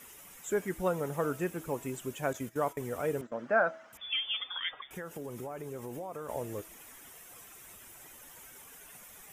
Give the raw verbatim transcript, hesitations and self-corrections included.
So if you're playing on harder difficulties, which has you dropping your items on death, careful when gliding over water on look.